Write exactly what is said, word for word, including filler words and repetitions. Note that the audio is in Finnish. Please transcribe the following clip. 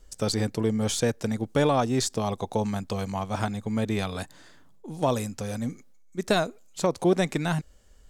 Siihen tuli myös se, että niin kuin pelaajisto alkoi kommentoimaan vähän niin kuin medialle valintoja. Niin mitä sä oot kuitenkin nähnyt